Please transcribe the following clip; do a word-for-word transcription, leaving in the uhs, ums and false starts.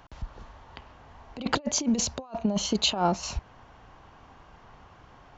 прекрати бесплатно сейчас